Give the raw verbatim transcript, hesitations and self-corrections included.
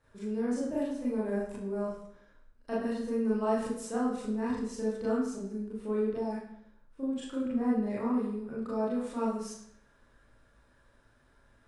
If there is a better thing on earth than wealth, a better thing than life itself, and that is to have done something before you die, for which good men may honour you, and God your fathers.